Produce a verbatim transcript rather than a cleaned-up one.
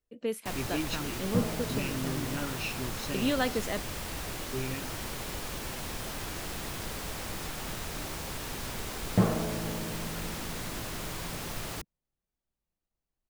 base caps dot com and we'll put you in the If you like this episode,